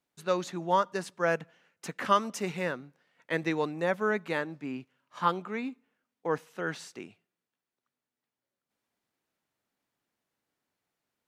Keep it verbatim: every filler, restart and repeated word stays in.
those who want this bread to come to him, and they will never again be hungry or thirsty.